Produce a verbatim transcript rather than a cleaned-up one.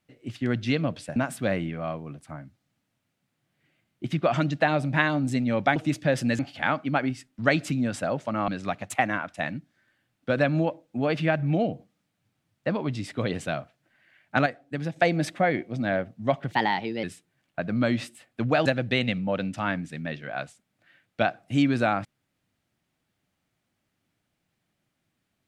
if you're a gym obsessed, and that's where you are all the time. If you've got one hundred thousand pounds in your bank, this person there's a bank account, you might be rating yourself on Arm as like a ten out of ten. But then what, what if you had more? Then what would you score yourself? And like there was a famous quote, wasn't there? Rockefeller, who is like the most, the wealth ever been in modern times, they measure it as. But he was asked,